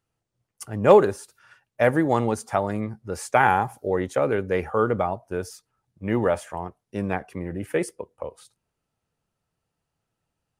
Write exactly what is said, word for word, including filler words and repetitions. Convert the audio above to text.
I noticed everyone was telling the staff or each other they heard about this new restaurant in that community Facebook post.